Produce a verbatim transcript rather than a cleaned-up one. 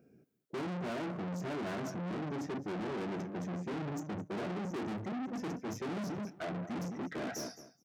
Cuenta con salas donde se promueven exposiciones temporales de distintas expresiones artísticas.